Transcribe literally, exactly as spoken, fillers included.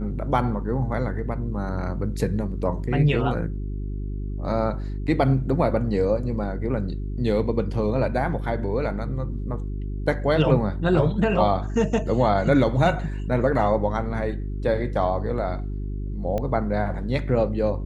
đá banh mà kiểu không phải là cái banh mà banh xịn đâu, mà toàn cái Banh kiểu nhựa. là ờ, cái banh, đúng rồi, banh nhựa, nhưng mà kiểu là nhựa nhựa mà bình thường á là đá một hai bữa là nó nó nó tét quét Lủng, luôn rồi. nó lủng, nó lủng. Ờ, đúng rồi, nó lụng hết, nên là bắt đầu bọn anh hay chơi cái trò kiểu là mổ cái banh ra thằng nhét rơm vô,